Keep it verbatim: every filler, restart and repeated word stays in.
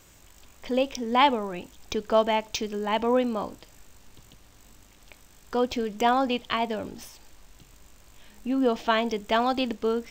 Click Library to go back to the library mode. Go to Downloaded Items. You will find the downloaded book